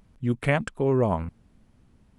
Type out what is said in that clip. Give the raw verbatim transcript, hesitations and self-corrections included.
You can't go wrong.